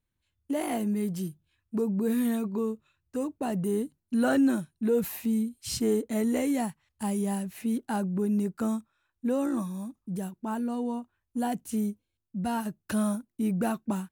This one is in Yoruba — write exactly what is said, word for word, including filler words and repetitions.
Lẹ́ẹ̀mejì, gbogbo ẹranko tó pàdé lọ́nà ló fi ṣe ẹlẹ́yà àyàfi àgbò nìkan ló rán ìjàpá lọ́wọ́ láti bá a kan igbá pa.